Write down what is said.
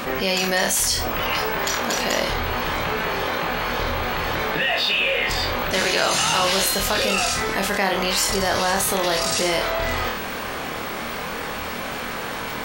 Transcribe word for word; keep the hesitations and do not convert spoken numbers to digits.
Yeah, you missed. Okay. There she is. There we go. Oh, what's the fucking... I forgot it needs to do that last little, like, bit.